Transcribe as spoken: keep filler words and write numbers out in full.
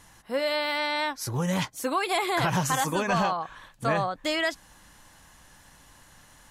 へー。すごいね。すごいね。カラスすごいな。そう、ね、っていうらしい。